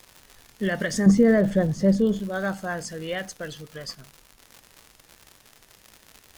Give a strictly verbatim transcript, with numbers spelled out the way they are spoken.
La presència dels francesos va agafar als aliats per sorpresa.